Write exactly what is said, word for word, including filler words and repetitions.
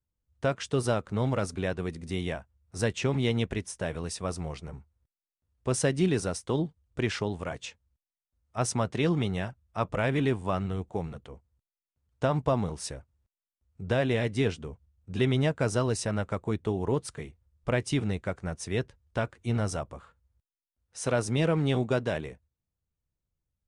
Так что за окном разглядывать, где я, зачем я, не представилось возможным. Посадили за стол, пришел врач. Осмотрел меня, оправили в ванную комнату. Там помылся. Дали одежду. Для меня казалась она какой-то уродской, противной как на цвет, так и на запах. С размером не угадали.